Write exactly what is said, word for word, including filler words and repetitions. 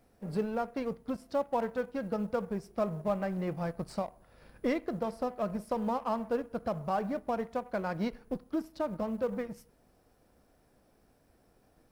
जिल्लाकै उत्कृष्ट पर्यटकीय गन्तव्य स्थल बनाइने भएको छ। एक दशक अघिसम्म आन्तरिक तथा बाह्य पर्यटकका लागि उत्कृष्ट गन्तव्य